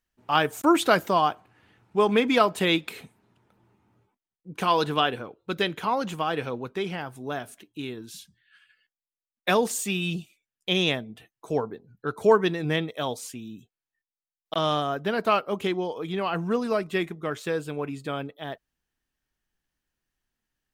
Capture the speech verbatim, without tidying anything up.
I first I thought, well, maybe I'll take College of Idaho. But then College of Idaho, what they have left is L C and Corbin, or Corbin and then L C. Uh, then I thought, okay, well, you know, I really like Jacob Garces and what he's done at